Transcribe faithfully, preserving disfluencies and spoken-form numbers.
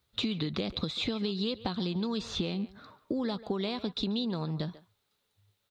d'être surveillé par les Noétiens ou la colère qui m'inonde.